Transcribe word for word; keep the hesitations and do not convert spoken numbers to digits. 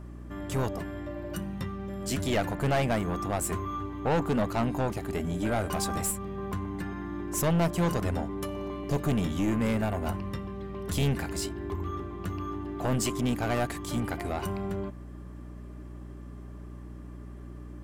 京都。時期や国内外を問わず多くの観光客で賑わう場所です。そんな京都でも特に有名なのが金閣寺。金色に輝く金閣は